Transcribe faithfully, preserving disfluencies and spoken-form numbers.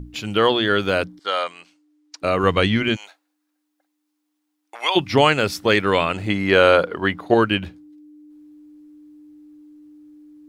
mentioned earlier that um, uh, Rabbi Yudin will join us later on. He uh, recorded